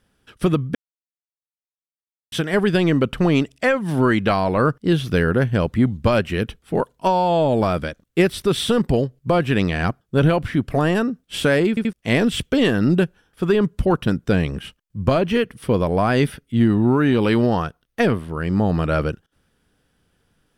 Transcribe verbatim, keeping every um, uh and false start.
For the and everything in between, every dollar is there to help you budget for all of it. It's the simple budgeting app that helps you plan, save, and spend for the important things. Budget for the life you really want, every moment of it.